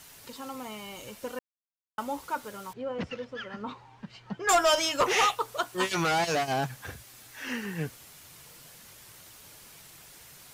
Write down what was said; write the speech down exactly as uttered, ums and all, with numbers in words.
Que ya no me esté re... la mosca, pero no. Iba a decir eso, pero no. No lo digo. Qué mala.